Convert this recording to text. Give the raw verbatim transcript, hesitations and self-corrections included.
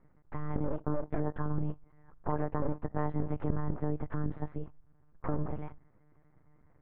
Tähän ei ole työkaluni. Odotan, että pääsen tekemään töitä kanssasi. Kuuntele.